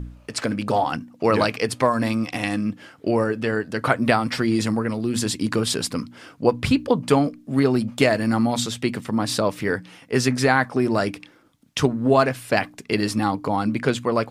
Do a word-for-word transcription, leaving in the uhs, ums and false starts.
it's going to be gone, or yeah. like it's burning, and or they're they're cutting down trees and we're going to lose this ecosystem. What people don't really get, and I'm also speaking for myself here, is exactly like to what effect it is now gone, because we're like,